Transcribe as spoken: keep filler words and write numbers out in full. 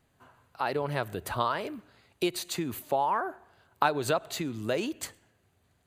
I don't have the time. It's too far. I was up too late.